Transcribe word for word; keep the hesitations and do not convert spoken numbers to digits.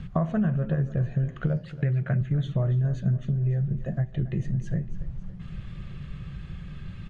Often advertised as health clubs, they may confuse foreigners unfamiliar with the activities inside.